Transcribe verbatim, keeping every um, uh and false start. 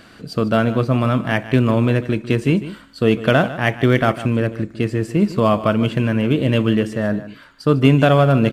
So దానికోసం మనం active now మీద క్లిక్ చేసి సో ఇక్కడ యాక్టివేట్ ఆప్షన్ మీద క్లిక్ చేసేసి సో ఆ పర్మిషన్ అనేవి ఎనేబుల్ చేసేయాలి. సో దీని తర్వాత